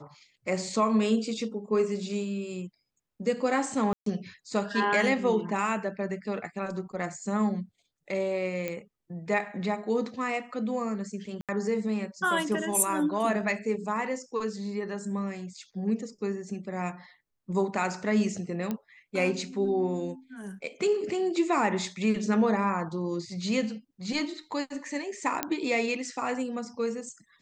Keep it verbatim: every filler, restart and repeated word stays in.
É somente, tipo, coisa de decoração, assim. Só que ela é Ai, voltada para aquela decoração é, da- de acordo com a época do ano, assim, tem vários eventos. Então, ah, se eu for lá agora, interessante. vai ter várias coisas de Dia das Mães, tipo, muitas coisas, assim, para voltadas para isso, entendeu? E aí, tipo, Ah, é, tem, tem de vários, tipo, Dia dos Namorados, dia, do, dia de coisa que você nem sabe, e aí eles fazem umas coisas